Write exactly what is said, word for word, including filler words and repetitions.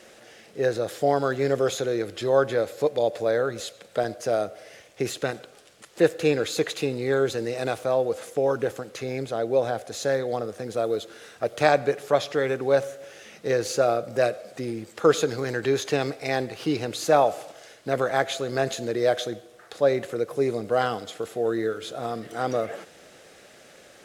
is a former University of Georgia football player. He spent uh, he spent fifteen or sixteen years in the N F L with four different teams. I will have to say, one of the things I was a tad bit frustrated with is uh, that the person who introduced him and he himself never actually mentioned that he actually played for the Cleveland Browns for four years. Um, I'm a